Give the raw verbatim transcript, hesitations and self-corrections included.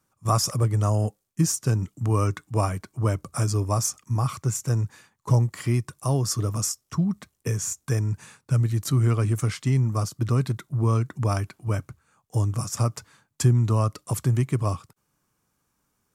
Was aber genau ist denn World Wide Web? Also was macht es denn konkret aus oder was tut es denn, damit die Zuhörer hier verstehen, was bedeutet World Wide Web und was hat Tim dort auf den Weg gebracht?